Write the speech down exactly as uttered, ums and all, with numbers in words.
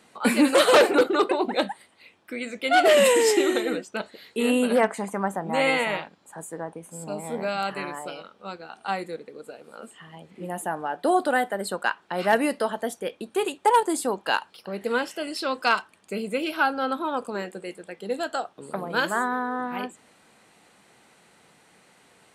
焦るの反応の方が釘付けになってしまいました。いいリアクションしてましたね。ね、さすがですね。さすがアデルさん、はい、我がアイドルでございます。はい、皆さんはどう捉えたでしょうか。I love you と果たして言っていったのでしょうか。聞こえてましたでしょうか。ぜひぜひ反応の方もコメントでいただければと思います。思います。はい。